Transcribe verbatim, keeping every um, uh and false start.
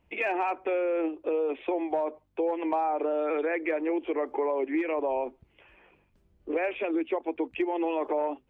Igen, hát ö, ö, szombaton már ö, reggel nyolc órakor, ahogy virrad a versenyző csapatok kivonulnak a